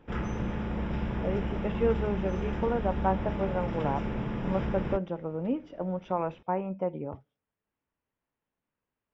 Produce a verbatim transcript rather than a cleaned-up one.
Edificació d'ús agrícola de planta quadrangular, amb els cantons arrodonits, amb un sol espai interior.